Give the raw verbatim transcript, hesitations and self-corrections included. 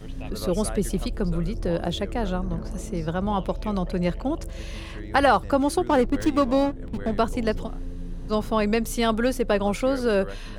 seront spécifiques, comme vous le dites, à chaque âge. Hein. Donc ça, c'est vraiment important d'en tenir compte. Alors, commençons par les petits bobos qui font partie de la... enfants. Et même si un bleu, c'est pas grand-chose, euh,